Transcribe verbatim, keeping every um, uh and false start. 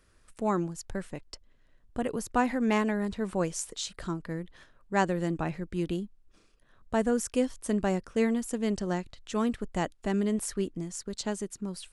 Form was perfect, but it was by her manner and her voice that she conquered, rather than by her beauty. By those gifts and by a clearness of intellect, joined with that feminine sweetness which has its most